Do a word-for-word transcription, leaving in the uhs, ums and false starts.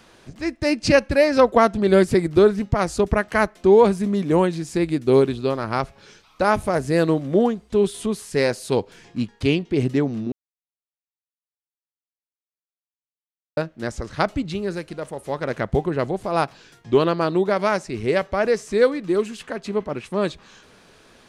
Tem, tinha três ou quatro milhões de seguidores e passou para quatorze milhões de seguidores, Dona Rafa. Tá fazendo muito sucesso. E quem perdeu muito nessas rapidinhas aqui da fofoca, daqui a pouco eu já vou falar. Dona Manu Gavassi reapareceu e deu justificativa para os fãs.